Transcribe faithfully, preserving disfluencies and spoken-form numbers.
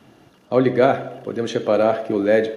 Ao ligar, podemos reparar que o L E D